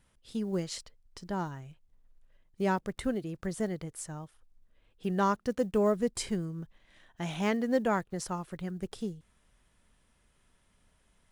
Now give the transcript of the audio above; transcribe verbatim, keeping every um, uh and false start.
He wished to die. The opportunity presented itself. He knocked at the door of the tomb. A hand in the darkness offered him the key.